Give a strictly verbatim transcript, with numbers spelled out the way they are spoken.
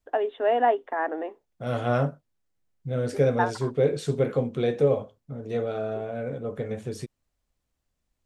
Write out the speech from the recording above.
habichuela y carne. Ajá. No, es que además es súper súper completo. Lleva lo que necesita.